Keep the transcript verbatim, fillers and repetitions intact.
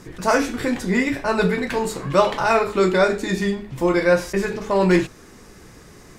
Het huisje begint er hier aan de binnenkant wel aardig leuk uit te zien. Voor de rest is het nog wel een beetje...